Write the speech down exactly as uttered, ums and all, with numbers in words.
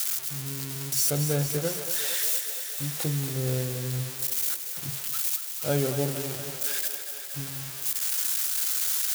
استنى كده. ممكن آه، ايوه برضو.